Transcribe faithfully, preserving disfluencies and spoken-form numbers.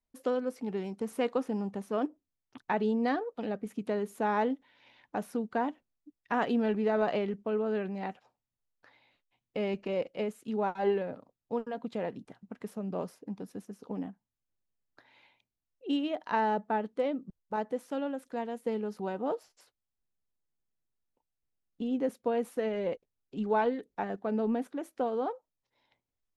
todos los ingredientes secos en un tazón, harina, con la pizquita de sal, azúcar. Ah, y me olvidaba el polvo de hornear, eh, que es igual eh, una cucharadita, porque son dos, entonces es una. Y aparte, bates solo las claras de los huevos y después, eh, igual, ah, cuando mezcles todo,